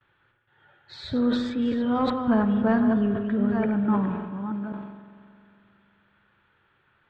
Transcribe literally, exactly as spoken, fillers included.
Susilo Bambang Yudhoyono.